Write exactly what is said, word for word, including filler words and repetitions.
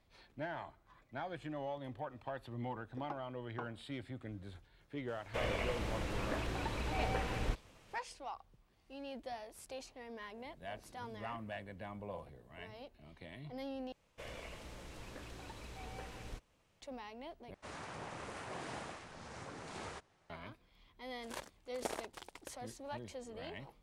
Now, now that you know all the important parts of a motor, come on around over here and see if you can just figure out how to build one. Okay. First of all, you need the stationary magnet. That's, that's down there. Round magnet down below here, right? Right. Okay. And then you need a magnet, like. Right. And then there's the source of electricity. Right.